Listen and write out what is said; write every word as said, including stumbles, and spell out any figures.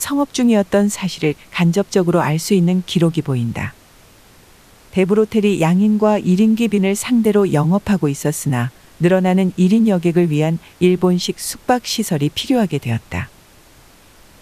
성업 중이었던 사실을 간접적으로 알 수 있는 기록이 보인다. 대불호텔이 양인과 일 인 기빈을 상대로 영업하고 있었으나 늘어나는 일 인 여객을 위한 일본식 숙박시설이 필요하게 되었다.